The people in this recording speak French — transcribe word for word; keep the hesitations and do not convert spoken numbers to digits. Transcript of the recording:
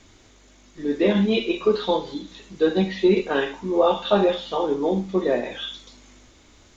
Le dernier écotransit donne accès à un couloir traversant le monde polaire.